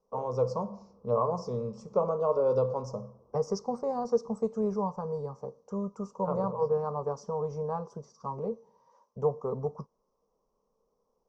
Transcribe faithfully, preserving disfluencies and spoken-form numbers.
différents accents. Mais vraiment, c'est une super manière de- d'apprendre ça. Ben, c'est ce qu'on fait, hein, c'est ce qu'on fait tous les jours en famille, en fait. Tout, tout ce qu'on Ah, regarde, on bah, le regarde en version originale, sous-titré anglais. Donc, euh, beaucoup